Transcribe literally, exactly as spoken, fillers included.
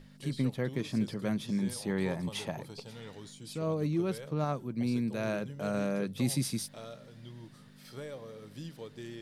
keeping Turkish intervention in Syria in check. So a U S pullout would mean that uh, G C C